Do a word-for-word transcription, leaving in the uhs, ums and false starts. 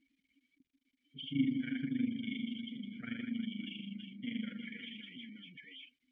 She is actively engaged in private education and arbitration.